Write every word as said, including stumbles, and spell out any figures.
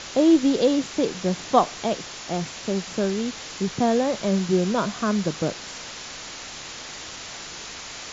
A V A said the fog acts as sensory repellent and will not harm the birds.